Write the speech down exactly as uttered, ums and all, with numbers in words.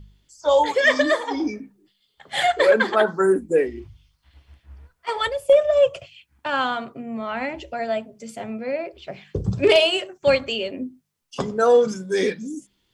So easy. When's my birthday? I want to say like um March or like December. Sure. May fourteenth. She knows this.